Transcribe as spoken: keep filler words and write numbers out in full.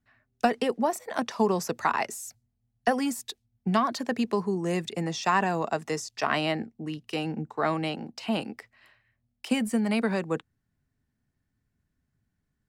But it wasn't a total surprise, at least not to the people who lived in the shadow of this giant, leaking, groaning tank. Kids in the neighborhood would